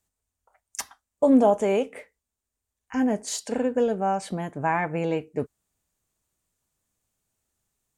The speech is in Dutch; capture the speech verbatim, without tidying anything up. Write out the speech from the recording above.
Omdat ik aan het struggelen was met waar wil ik de